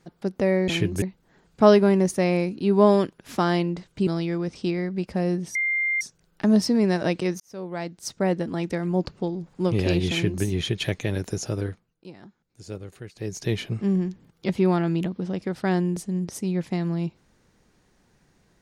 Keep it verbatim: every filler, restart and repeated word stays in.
but they're Should be. probably going to say you won't find people you're with here because I'm assuming that like it's so widespread that like there are multiple locations. Yeah, you should. But you should check in at this other. Yeah. This other first aid station. Mm-hmm. If you want to meet up with like your friends and see your family.